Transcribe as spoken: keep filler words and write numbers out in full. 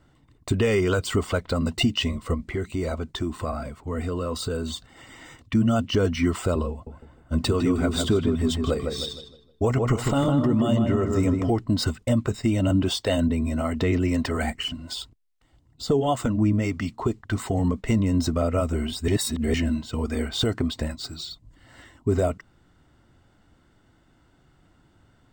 Today, let's reflect on the teaching from Pirkei Avot two five, where Hillel says, "Do not judge your fellow until you have stood in his place." What a profound reminder of the importance of empathy and understanding in our daily interactions. So often we may be quick to form opinions about others, their decisions, or their circumstances, without